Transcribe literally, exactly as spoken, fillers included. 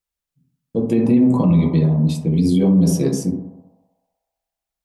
O dediğim konu gibi yani işte vizyon meselesi.